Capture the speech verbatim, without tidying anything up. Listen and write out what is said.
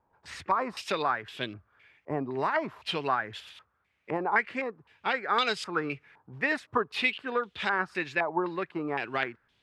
spice to life and, and life to life. And I can't, I honestly, this particular passage that we're looking at right